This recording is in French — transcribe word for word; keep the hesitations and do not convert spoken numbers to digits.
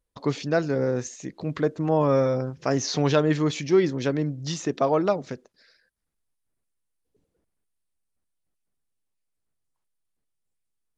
Alors qu'au final, euh, c'est complètement. euh, Enfin, ils se sont jamais vus au studio, ils ont jamais dit ces paroles-là, en fait.